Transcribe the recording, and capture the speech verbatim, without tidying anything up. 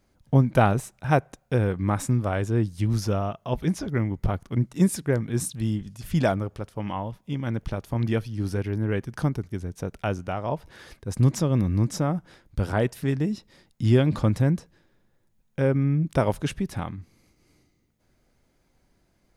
Und das hat äh, massenweise User auf Instagram gepackt. Und Instagram ist, wie viele andere Plattformen auch, eben eine Plattform, die auf User-Generated Content gesetzt hat. Also darauf, dass Nutzerinnen und Nutzer bereitwillig ihren Content ähm, darauf gespielt haben.